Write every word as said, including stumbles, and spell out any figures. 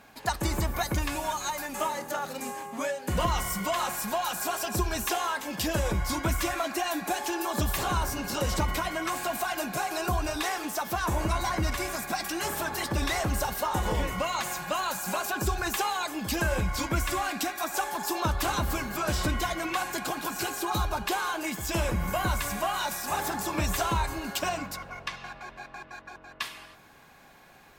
Doch diese Battle nur einen weiteren Win. Was, was, was, was sollst du mir sagen, Kind? Du bist jemand, der im Battle nur so Phrasen trifft. Hab keine Lust auf einen Bengel ohne Lebenserfahrung. Alleine dieses Battle ist für dich eine Lebenserfahrung. Was, was, was sollst du mir sagen, Kind? Du bist so ein Kind, was ab und zu mal Tafeln wischt. In deinem Mathe-Grundkurs kriegst du aber gar nichts hin. Was, was, was sollst du mir sagen, Kind?